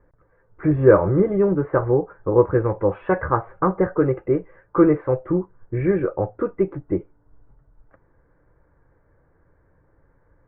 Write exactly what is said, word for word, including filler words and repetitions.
Plusieurs millions de cerveaux, représentant chaque race interconnectée, connaissant tout, jugent en toute équité.